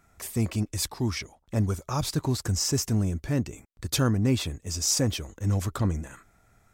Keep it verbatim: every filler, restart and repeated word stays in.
Thinking is crucial, and with obstacles consistently impending, determination is essential in overcoming them.